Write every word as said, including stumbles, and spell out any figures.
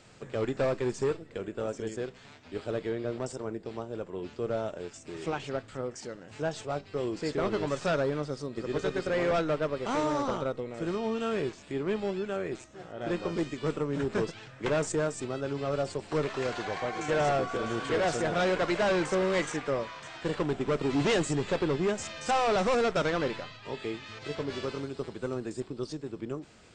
Que ahorita va a crecer, que ahorita va a crecer, sí. Y ojalá que vengan más hermanitos más de la productora este... Flashback Producciones. Flashback Producciones. Sí, tenemos que conversar, hay unos asuntos. Después te traigo Valdo acá para que ah, firme el contrato una firmemos vez. de una vez, firmemos de una vez. tres con veinticuatro minutos. Gracias y mándale un abrazo fuerte a tu papá. Que Gracias, mucho Gracias persona. Radio Capital, todo un éxito. tres con veinticuatro, y vean Sin Escape los días. Sábado a las dos de la tarde en América. Ok, tres con veinticuatro minutos, Capital noventa y seis punto siete, tu opinión.